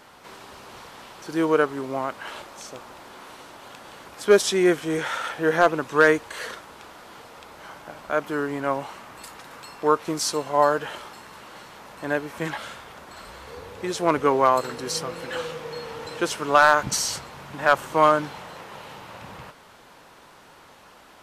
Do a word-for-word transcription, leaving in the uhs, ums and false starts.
to do whatever you want. So, especially if you you're having a break after, you know, working so hard and everything. You just want to go out and do something. Just relax and have fun.